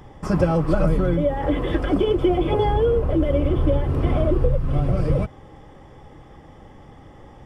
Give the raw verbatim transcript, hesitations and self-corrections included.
Adele, let her through. Yeah, I did say hello, and then he just, yeah, get in. Right, right.